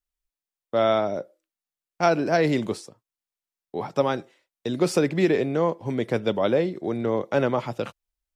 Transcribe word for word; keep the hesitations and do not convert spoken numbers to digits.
فهذا هاي هي القصة. وطبعا القصة الكبيرة إنه هم كذبوا علي وإنه أنا ما حثق